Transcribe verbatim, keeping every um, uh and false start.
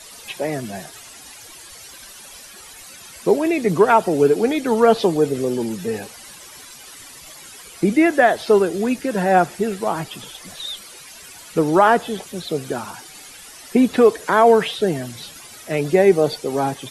Stand that. But we need to grapple with it. We need to wrestle with it a little bit. He did that so that we could have His righteousness. The righteousness of God. He took our sins and gave us the righteousness.